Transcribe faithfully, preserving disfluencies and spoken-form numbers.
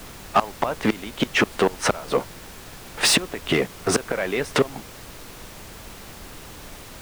Алпат Великий чувствовал сразу. Все-таки за королевством